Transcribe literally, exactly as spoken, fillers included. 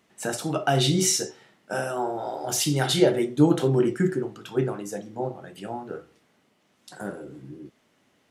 ça se trouve, agissent euh, en, en synergie avec d'autres molécules que l'on peut trouver dans les aliments, dans la viande. Euh,